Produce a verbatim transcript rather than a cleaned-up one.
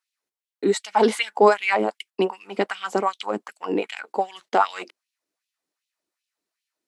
ystävällisiä koiria ja niin kuin mikä tahansa rotu, että kun niitä kouluttaa oikein